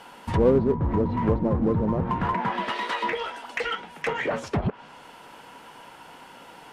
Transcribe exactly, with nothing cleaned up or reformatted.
What is it? What's, what's my, what's my mic?